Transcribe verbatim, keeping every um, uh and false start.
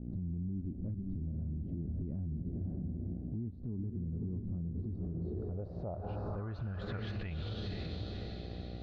in the movie editing analogy at the end, we are still living in a real-time existence. And as such, there is no such thing